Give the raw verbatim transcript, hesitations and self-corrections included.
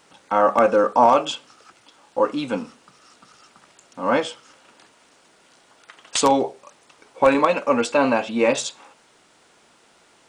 are either odd or even. Alright? So, while you might not understand that yet,